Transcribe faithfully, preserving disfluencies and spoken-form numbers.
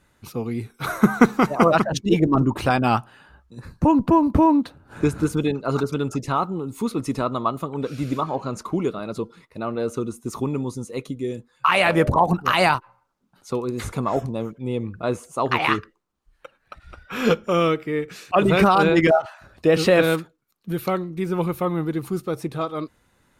Sorry. Ja, aber Sascha Stegemann, du kleiner Punkt, Punkt, Punkt. Das, das, mit den, also das mit den Zitaten und Fußballzitaten am Anfang, und die, die machen auch ganz coole rein. Also, keine Ahnung, so das, das Runde muss ins Eckige. Eier, wir brauchen Eier. So, das kann man auch ne- nehmen. Also, das ist auch okay. Eier. Okay. Olli Kahn, Digga, der Chef. Äh, wir fangen, diese Woche fangen wir mit dem Fußballzitat an.